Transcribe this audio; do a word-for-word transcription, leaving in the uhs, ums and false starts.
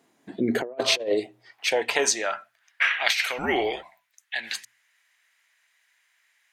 in Karachay, Cherkessia, Ashkarul, and